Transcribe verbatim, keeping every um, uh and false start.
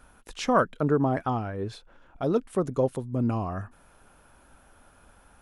The chart under my eyes, I looked for the Gulf of Mannar.